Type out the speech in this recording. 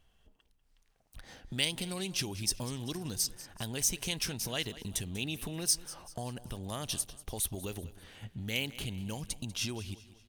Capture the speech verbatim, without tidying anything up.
Man cannot enjoy his own littleness unless he can translate it into meaningfulness on the largest possible level. Man cannot enjoy his